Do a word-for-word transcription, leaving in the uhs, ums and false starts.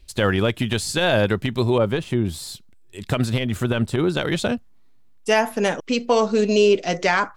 austerity, like you just said, or people who have issues, it comes in handy for them too. Is that what you're saying? Definitely. People who need adapt